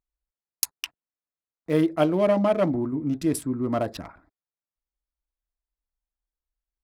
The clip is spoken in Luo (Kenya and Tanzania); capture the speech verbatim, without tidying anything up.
Ei aluora mar rambulu nitie sulwe marachar.